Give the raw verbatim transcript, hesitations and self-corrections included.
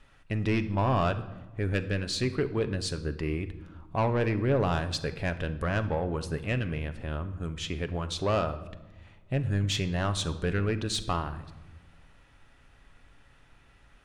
Indeed, Maud, who had been a secret witness of the deed, already realized that Captain Bramble was the enemy of him whom she had once loved, and whom she now so bitterly despised.